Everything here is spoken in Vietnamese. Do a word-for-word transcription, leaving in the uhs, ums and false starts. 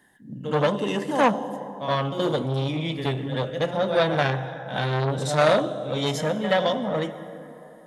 Đồ vẫn tôi yêu thích thôi. Còn tôi vẫn duy duy trì được cái thói quen là à, ngủ sớm, rồi dậy sớm đi đá bóng rồi đi.